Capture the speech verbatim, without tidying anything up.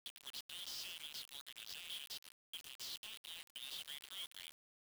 for space savings organizations with its Spike Act Mastery program.